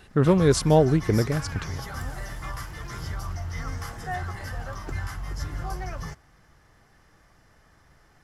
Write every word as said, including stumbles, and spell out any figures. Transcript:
There was only a small leak in the gas container.